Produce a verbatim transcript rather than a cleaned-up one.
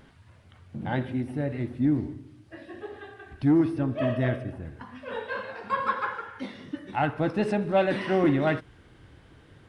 And she said, if you do something there, she said, I'll put this umbrella through you. I